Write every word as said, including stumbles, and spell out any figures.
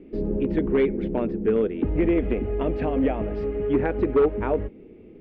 It's a great responsibility. Good evening. I'm Tom Yamas. You have to go out